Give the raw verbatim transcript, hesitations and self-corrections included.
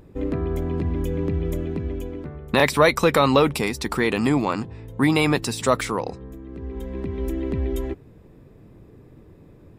Next, right-click on Load Case to create a new one. Rename it to Structural.